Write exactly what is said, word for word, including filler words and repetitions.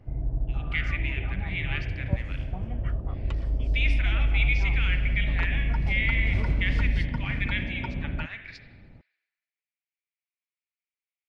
वो कैसे बिहेव कर रहे हैं इन्वेस्ट करने वाले। तीसरा बीबीसी का आर्टिकल है कि कैसे बिटकॉइन एनर्जी यूज करता है